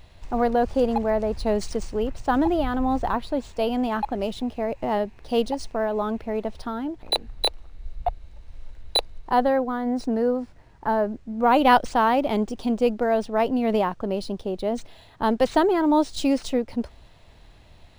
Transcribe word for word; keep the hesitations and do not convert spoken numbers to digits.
and we're locating where they chose to sleep. Some of the animals actually stay in the acclimation ca uh, cages for a long period of time. Other ones move uh, right outside and can dig burrows right near the acclimation cages, um, but some animals choose to completely